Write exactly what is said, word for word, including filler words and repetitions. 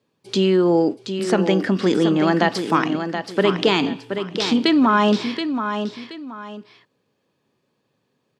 do, do something completely something new, and that's fine. And that's but, fine. Again, but again, keep in mind, keep in mind, keep in mind.